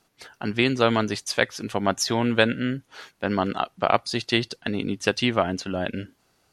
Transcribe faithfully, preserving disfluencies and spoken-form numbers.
An wen soll man sich zwecks Informationen wenden, wenn man beabsichtigt, eine Initiative einzuleiten?